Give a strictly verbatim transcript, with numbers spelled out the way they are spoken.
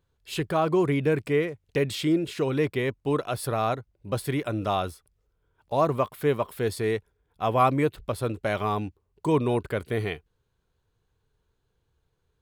Chicago reader کے ٹیڈ شین شعلے کے پر اسرار بصری انداز، اور وقفے وقفے سے عوامیت پسند پیغام کو نوٹ کرتے ہیں۔